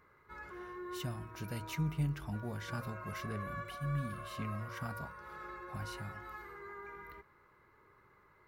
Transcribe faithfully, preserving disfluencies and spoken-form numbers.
向只在秋天尝过沙枣果实的人拼命形容沙枣花香。